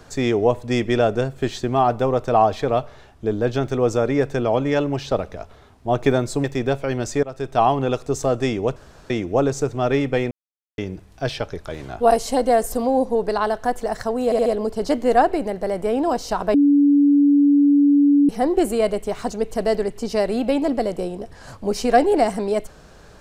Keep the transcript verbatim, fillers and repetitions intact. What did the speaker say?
وفد بلاده في اجتماع الدورة العاشرة للجنة الوزارية العليا المشتركة، مؤكدا سمية دفع مسيرة التعاون الاقتصادي والاستثماري بين الشقيقين. وأشاد سموه بالعلاقات الأخوية المتجذرة بين البلدين والشعبين بزيادة حجم التبادل التجاري بين البلدين، مشيرا إلى أهمية